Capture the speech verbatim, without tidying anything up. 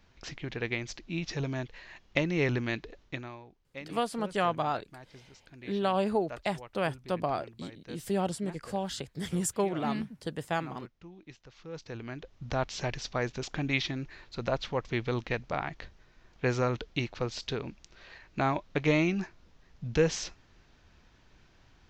executed against each element, any element, you know. Det var som att jag bara la ihop ett och ett och bara, för jag hade så mycket kvarsittning i skolan, mm. typ i femman. Number two is the first element that satisfies this condition, so that's what we will get back. Result equals two. Now again, this